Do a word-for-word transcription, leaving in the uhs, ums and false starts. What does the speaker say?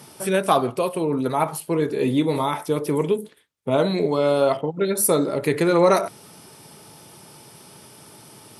في ناس يطلع ببطاقته واللي معاه باسبور يت- يجيبه معاه احتياطي برضه. فاهم؟ وحوار لسه كده كده الورق